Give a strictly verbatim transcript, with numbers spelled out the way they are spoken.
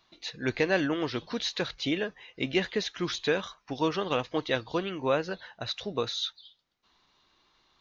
Le canal longe Kootsterteel et Gerkesklooster pour rejoindre la frontière groningoise à Stroobos.